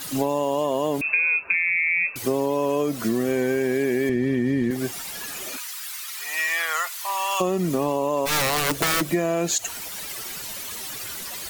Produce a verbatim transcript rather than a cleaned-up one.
from the grave. Here another guest